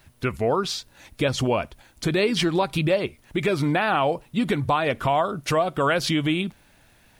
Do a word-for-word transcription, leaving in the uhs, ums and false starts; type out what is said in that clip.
Divorce? Guess what? Today's your lucky day, because now you can buy a car, truck, or S U V